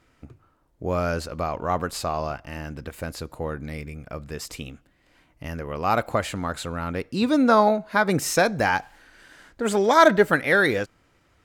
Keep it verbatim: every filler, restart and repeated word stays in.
was about Robert Saleh and the defensive coordinating of this team. And there were a lot of question marks around it. Even though, having said that, there's a lot of different areas.